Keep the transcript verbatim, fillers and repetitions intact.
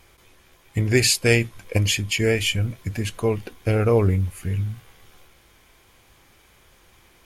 In this state and situation it is called a rolling film.